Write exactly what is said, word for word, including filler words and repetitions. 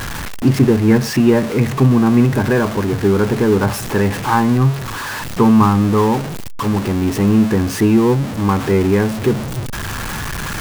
Y si te fijas, sí es como una mini carrera, porque figúrate que duras tres años tomando, como quien dice, en intensivo, materias que